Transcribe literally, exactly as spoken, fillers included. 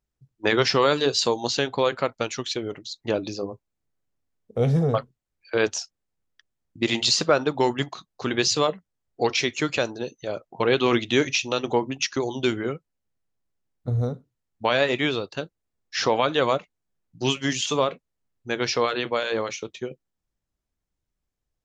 Mega Şövalye savunması en kolay kart. Ben çok seviyorum geldiği zaman. Öyle mi? Bak, evet. Birincisi bende Goblin ku- kulübesi var. O çekiyor kendini. Ya oraya doğru gidiyor. İçinden de Goblin çıkıyor. Onu dövüyor. Aha. Bayağı eriyor zaten. Şövalye var. Buz büyücüsü var. Mega Şövalyeyi bayağı yavaşlatıyor.